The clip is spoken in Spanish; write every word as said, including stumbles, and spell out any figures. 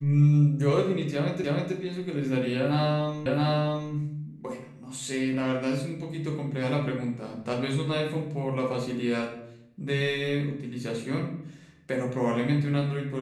Mm, yo definitivamente, definitivamente pienso que les daría, daría- bueno, no sé, la verdad es un poquito compleja la pregunta. Tal vez un iPhone por la facilidad de utilización, pero probablemente un Android